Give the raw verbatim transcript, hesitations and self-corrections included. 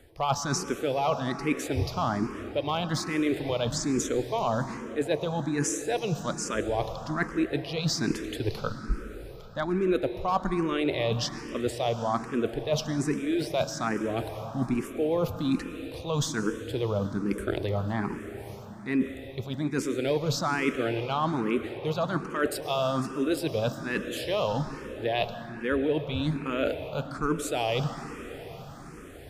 process to fill out, and it takes some time, but my understanding from what I've seen so far is that there will be a seven-foot sidewalk directly adjacent to the curb. That would mean that the property line edge of the sidewalk and the pedestrians that use that sidewalk will be four feet closer to the road than they currently are now. And if we think this is an oversight or an anomaly, there's other parts of Elizabeth that show that there will be a, a curbside